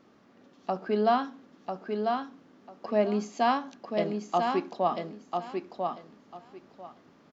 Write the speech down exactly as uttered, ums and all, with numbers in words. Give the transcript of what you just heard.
Aqeelah, Aqeelah, Qalisha, and Afiqah.